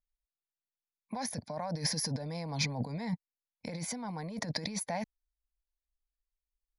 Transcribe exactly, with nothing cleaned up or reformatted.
Vos tik parodai susidomėjimą žmogumi ir jis ima manyti turįs teisę